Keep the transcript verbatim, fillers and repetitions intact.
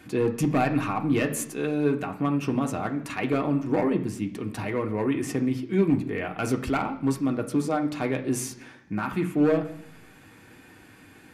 Die beiden haben jetzt, äh, darf man schon mal sagen, Tiger und Rory besiegt. Und Tiger und Rory ist ja nicht irgendwer. Also klar, muss man dazu sagen, Tiger ist nach wie vor